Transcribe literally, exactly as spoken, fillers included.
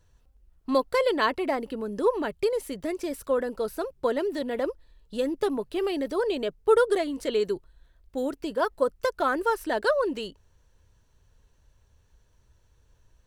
మొక్కలు నాటడానికి ముందు మట్టిని సిద్ధం చేసుకోవడం కోసం పొలం దున్నడం ఎంత ముఖ్యమైనదో నేనెప్పుడూ గ్రహించలేదు. పూర్తిగా కొత్త కాన్వాస్లాగా ఉంది.